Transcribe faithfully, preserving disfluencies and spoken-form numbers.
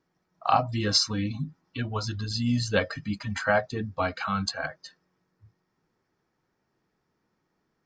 Obviously, it was a disease that could be contracted by contact.